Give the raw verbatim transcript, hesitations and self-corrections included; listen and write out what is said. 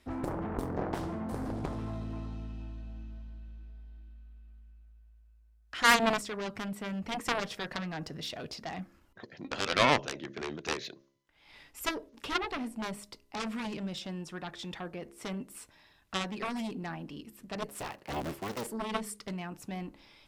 Hi, Minister Wilkinson. Thanks so much for coming on to the show today. Not at all. Thank you for the invitation. So Canada has missed every emissions reduction target since uh, the early nineties that it set. And before this latest announcement,